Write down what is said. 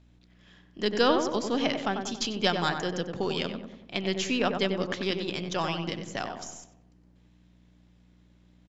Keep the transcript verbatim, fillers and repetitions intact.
The girls also had fun teaching their mother the poem, and the three of them were clearly enjoying themselves.